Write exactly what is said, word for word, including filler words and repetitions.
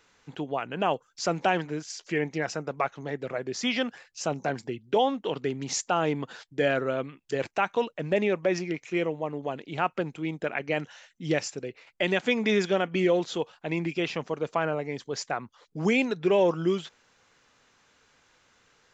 to one. And now, sometimes the Fiorentina centre-back made the right decision, sometimes they don't, or they mistime their um, their tackle, and then you're basically clear on one on one. It happened to Inter again yesterday. And I think this is going to be also an indication for the final against West Ham. Win, draw, or lose,